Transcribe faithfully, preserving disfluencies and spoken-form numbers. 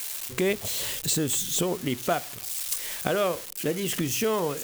Okay, ce sont les papes. Alors, la discussion